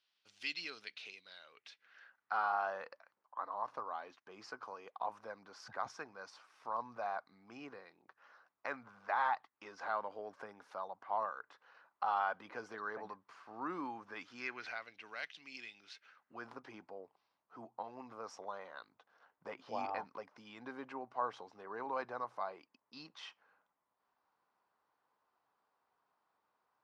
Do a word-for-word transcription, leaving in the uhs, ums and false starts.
video that came out, uh, unauthorized, basically, of them discussing this from that meeting, and that is how the whole thing fell apart. Uh, because they were able to prove that he was having direct meetings with the people who owned this land. That he, wow. and like the individual parcels, and they were able to identify each